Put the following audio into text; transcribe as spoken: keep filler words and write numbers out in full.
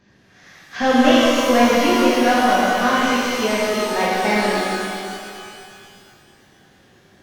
Her mates who have viewed his love for the past six years is like family.